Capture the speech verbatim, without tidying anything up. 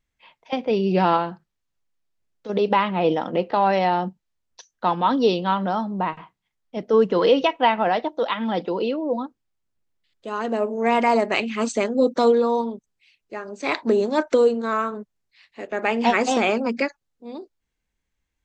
Thế thì ờ, tôi đi ba ngày lận để coi ờ, còn món gì ngon nữa không bà? Thì tôi chủ yếu chắc ra hồi đó chắc tôi ăn là chủ yếu luôn á. Trời ơi, bà ra đây là bạn hải sản vô tư luôn. Gần sát biển á, tươi ngon. Hoặc là bạn Ê, hải ê, sản này các... Ừ.